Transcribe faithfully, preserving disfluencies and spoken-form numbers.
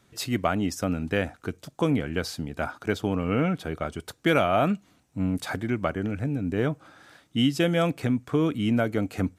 예측이 많이 있었는데 그 뚜껑이 열렸습니다. 그래서 오늘 저희가 아주 특별한 음, 자리를 마련을 했는데요. 이재명 캠프, 이낙연 캠프